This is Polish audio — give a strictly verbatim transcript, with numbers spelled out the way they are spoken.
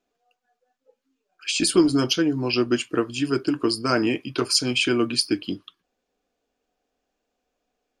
W ścisłym znaczeniu może być prawdziwe tylko zdanie i to w sensie logistyki